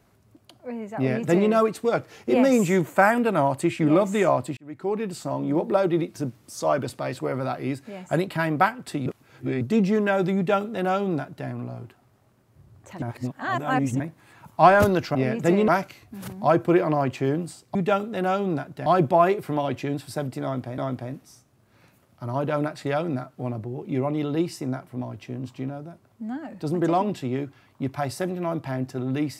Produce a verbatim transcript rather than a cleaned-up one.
Is that yeah, what you then do? You know it's worked. It yes. means you've found an artist, you yes. love the artist, you recorded a song, you uploaded it to cyberspace, wherever that is, yes. and it came back to you. Did you know that you don't then own that download? No, ah, I, me. I own the track. Yeah, you then do. you back. Mm-hmm. I put it on iTunes. You don't then own that download. I buy it from iTunes for seventy-nine pence, and I don't actually own that one I bought. You're only leasing that from iTunes. Do you know that? No. It doesn't I belong didn't. to you. You pay seventy-nine pounds to lease it.